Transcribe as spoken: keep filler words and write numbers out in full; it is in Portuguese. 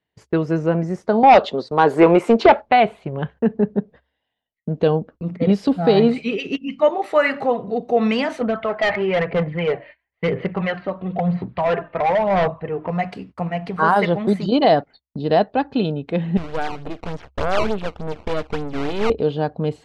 os teus exames estão ótimos, mas eu me sentia péssima. Então, isso fez... E, e como foi o começo da tua carreira? Quer dizer, você começou com um consultório próprio? Como é que, como é que você Ah, já fui conseguiu? direto, direto para a clínica. Já abri consultório, já comecei a atender, eu já comecei